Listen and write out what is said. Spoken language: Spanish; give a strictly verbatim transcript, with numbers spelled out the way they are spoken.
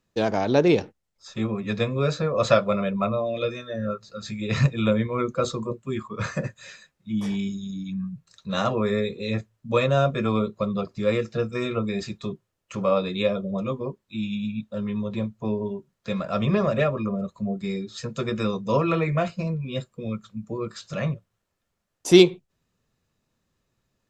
te va a cagar la tía. Sí, pues, yo tengo ese, o sea, bueno, mi hermano la tiene, así que es lo mismo el caso con tu hijo. Y nada, pues es buena, pero cuando activáis el tres D, lo que decís tú, chupa batería como loco y al mismo tiempo, te ma- a mí me marea por lo menos, como que siento que te dobla la imagen y es como ex- un poco extraño. Sí,